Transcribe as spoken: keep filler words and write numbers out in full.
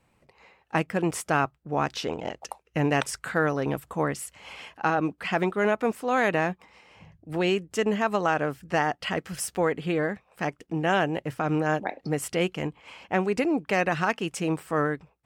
I couldn't stop watching it. And that's curling, of course. Um, having grown up in Florida, we didn't have a lot of that type of sport here. In fact, none, if I'm not right. mistaken. And we didn't get a hockey team for